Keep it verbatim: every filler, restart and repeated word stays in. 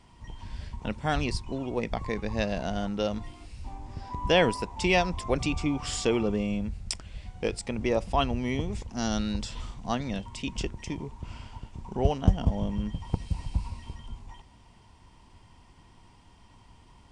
And apparently it's all the way back over here, and um, there is the T M twenty-two Solar Beam. It's going to be our final move, and I'm going to teach it to Raw now. Um,